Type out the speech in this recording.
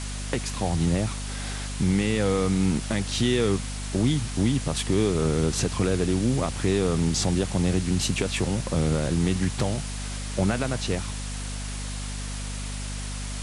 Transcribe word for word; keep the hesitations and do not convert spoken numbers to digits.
extraordinaire. Mais euh, inquiet, euh, oui, oui, parce que euh, cette relève, elle est où? Après, euh, sans dire qu'on hérite d'une situation, euh, elle met du temps. On a de la matière.